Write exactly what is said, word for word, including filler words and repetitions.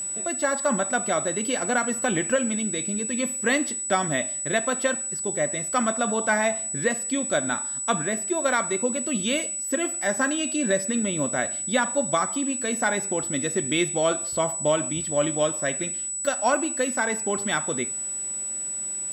रेपर्चाज का मतलब क्या होता है? देखिए, अगर आप इसका लिटरल मीनिंग देखेंगे तो ये फ्रेंच टर्म है, रेपर्चर इसको कहते हैं। इसका मतलब होता है रेस्क्यू करना। अब रेस्क्यू अगर आप देखोगे तो ये सिर्फ ऐसा नहीं है कि रेसलिंग में ही होता है, ये आपको बाकी भी कई सारे स्पोर्ट्स में, जैसे baseball, softball, beach volleyball, cycling और भी कई सारे स्पोर्ट्स में आपको देख